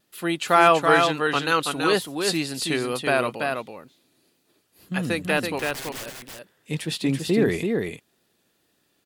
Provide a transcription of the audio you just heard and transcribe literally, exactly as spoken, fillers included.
free trial, free trial version, version announced, announced with, with season, season two of Battleborn. Battleborn. Hmm. I think that's I think what that's what. Interesting, Interesting theory. theory.